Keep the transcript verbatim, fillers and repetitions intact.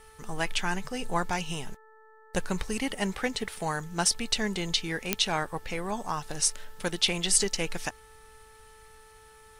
electronically or by hand. The completed and printed form must be turned into your H R or payroll office for the changes to take effect.